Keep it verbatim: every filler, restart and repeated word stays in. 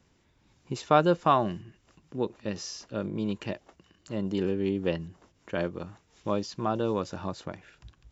his father found work as A minicab and delivery van driver while his mother was A housewife